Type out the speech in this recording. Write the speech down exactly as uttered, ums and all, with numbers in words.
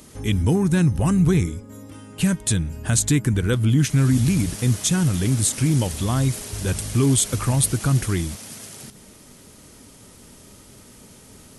In more than one way, Captain has taken the revolutionary lead in channeling the stream of life that flows across the country.